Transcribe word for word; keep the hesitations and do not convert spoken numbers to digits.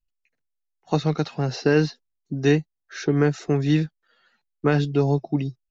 trois cent quatre-vingt-seize D chemin Fonvive, Mas-de-Recouly